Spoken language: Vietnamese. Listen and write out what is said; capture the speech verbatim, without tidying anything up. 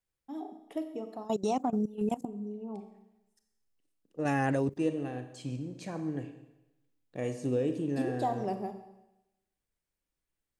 Á, click vô coi giá bao nhiêu, giá bao nhiêu. Là đầu tiên là chín trăm này, cái dưới thì chín là trăm là hả?